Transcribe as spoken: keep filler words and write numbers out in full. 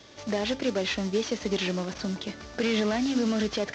даже при большом весе содержимого сумки. При желании вы можете открыть